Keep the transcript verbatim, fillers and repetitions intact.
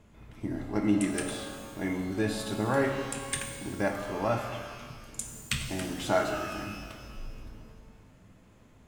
Here, let me do this. Let me move this to the right, move that to the left, and resize everything.